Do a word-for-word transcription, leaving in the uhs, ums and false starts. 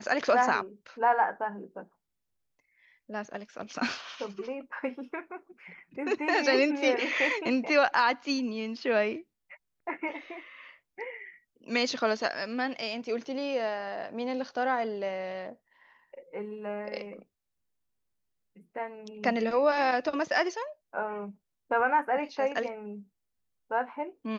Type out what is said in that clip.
أسألك سؤال صعب. سهل. لا لا سهل سهل. لا أسألك سؤال صعب طب ليه طيب تديني عشان انتي اسمي انتي وقعتيني من شوي. ماشي خلاص. من إيه انتي قلتي لي آه، مين اللي اخترع ال ال استني كان اللي هو توماس اديسون. اه طب انا هسألك مش طيب هسألك يعني سؤال حلو. م-